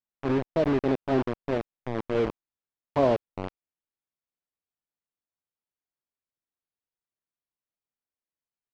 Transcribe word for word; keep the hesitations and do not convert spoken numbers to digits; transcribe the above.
and you're suddenly going to find yourself uh, very hard.